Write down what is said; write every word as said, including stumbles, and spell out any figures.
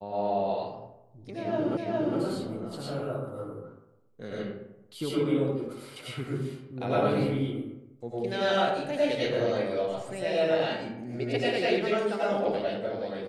ああ、ゲーム、ゲームの話めっちゃ長かったな。うん。記憶に残ってる。あ、長い。沖縄、一回しか行ったことないけど、さすがにめちゃくちゃ一番北の方とか行ったことない。